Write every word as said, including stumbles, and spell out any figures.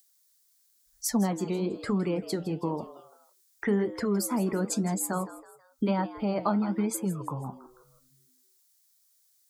송아지를 둘에 쪼개고 그 두 사이로 지나서 내 앞에 언약을 세우고